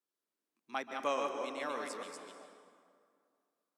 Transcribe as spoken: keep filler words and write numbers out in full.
My bow and arrows used me.